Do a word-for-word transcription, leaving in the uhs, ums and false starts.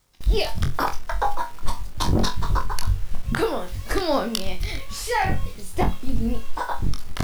Yeah. Come on, come on, man. Shut up. Stop beating me up.